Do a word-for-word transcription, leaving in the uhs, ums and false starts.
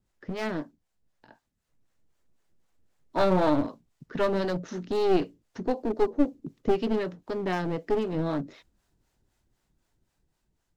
그냥 어 그러면은 국이 북엇국을 꼭 들기름에 볶은 다음에 끓이면